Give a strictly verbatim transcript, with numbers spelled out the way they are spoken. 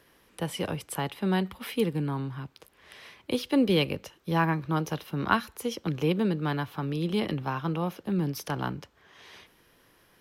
dass ihr euch Zeit für mein Profil genommen habt. Ich bin Birgit, Jahrgang neunzehnhundertfünfundachtzig und lebe mit meiner Familie in Warendorf im Münsterland.